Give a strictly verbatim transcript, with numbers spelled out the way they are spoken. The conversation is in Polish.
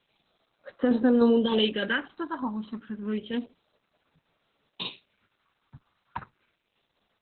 Chcesz ze mną dalej gadać? To zachowuj się przyzwoicie.